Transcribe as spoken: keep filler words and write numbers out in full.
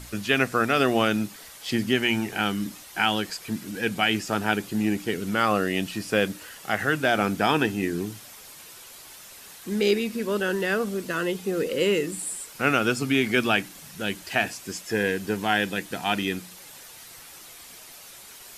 With Jennifer, another one, she's giving um, Alex com- advice on how to communicate with Mallory, and she said, I heard that on Donahue. Maybe people don't know who Donahue is. I don't know. This will be a good, like, like test, is to divide, like, the audience.